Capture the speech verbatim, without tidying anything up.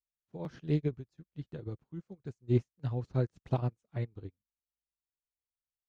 Vorschläge bezüglich der Überprüfung des nächsten Haushaltsplans einbringen.